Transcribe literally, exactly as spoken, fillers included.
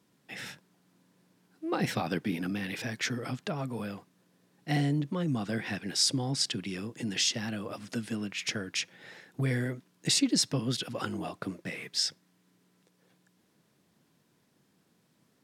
My father being a manufacturer of dog oil, and my mother having a small studio in the shadow of the village church where she disposed of unwelcome babes.